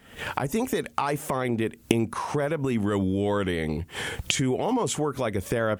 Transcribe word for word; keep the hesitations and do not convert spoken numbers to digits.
I think that I find it incredibly rewarding to almost work like a therapist